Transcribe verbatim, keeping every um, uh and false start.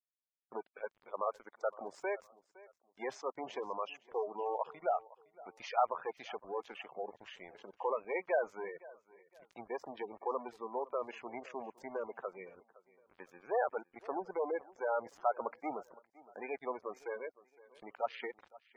אמרת שזה קצת כמו סקס, יש סרטים שהם ממש פורנו אכילה, ותשעה וחצי שבועות של שחרור נחושים, יש את כל הרגע הזה, עם בסינג'ר, עם כל המזונות המשונים שהוא מוציא מהמקרר, וזה זה, אבל לפעמים זה באמת, זה המשחק המקדים הזה. אני ראיתי לא מזמן סרט, שנקרא שט,